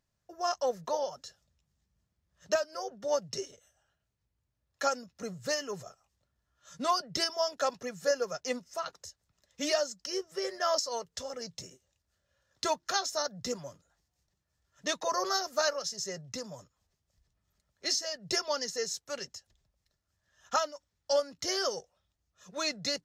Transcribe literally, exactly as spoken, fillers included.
power of God that nobody can prevail over. No demon can prevail over. In fact, he has given us authority to cast out demons. The coronavirus is a demon. It's a demon, it's a spirit. And until we detect